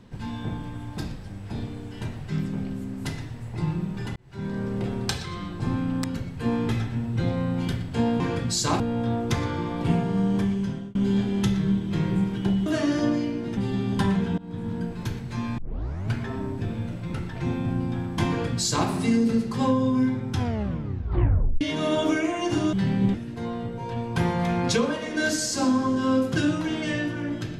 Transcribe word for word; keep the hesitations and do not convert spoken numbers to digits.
Stop. Soft field of corn, over the, joining the song of the river.